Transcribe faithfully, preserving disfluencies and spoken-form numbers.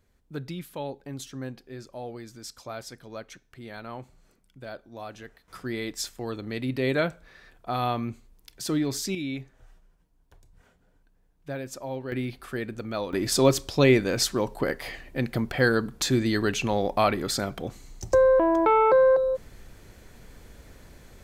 The default instrument is always this classic electric piano that Logic creates for the MIDI data. Um, so you'll see that it's already created the melody. So let's play this real quick and compare to the original audio sample.